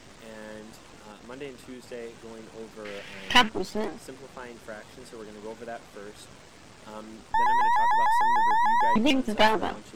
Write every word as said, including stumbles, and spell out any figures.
and uh, Monday and Tuesday going over um, simplifying fractions, so we're going to go over that first. Um, then I'm going to talk about some of the review guidelines.